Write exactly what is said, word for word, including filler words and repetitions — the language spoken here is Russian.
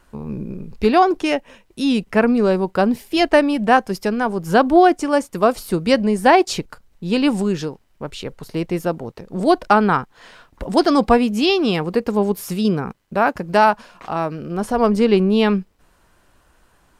пеленки и кормила его конфетами, да, то есть она вот заботилась вовсю. Бедный зайчик еле выжил вообще после этой заботы. Вот она. Вот оно поведение вот этого вот свина, да, когда а, на самом деле не...